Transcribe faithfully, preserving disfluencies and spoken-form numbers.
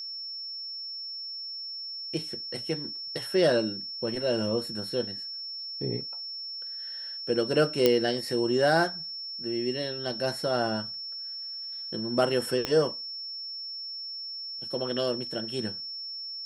Es, es que es fea el- cualquiera de las dos situaciones. Sí, Pero creo que la inseguridad de vivir en una casa, en un barrio feo, es como que no dormís tranquilo.